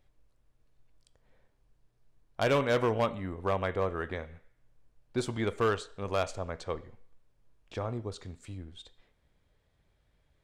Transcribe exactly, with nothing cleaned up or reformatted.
I don't ever want you around my daughter again. This will be the first and the last time I tell you. Johnny was confused.